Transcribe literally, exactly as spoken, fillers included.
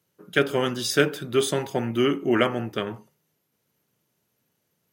quatre-vingt-dix-sept deux cent trente-deux au Lamentin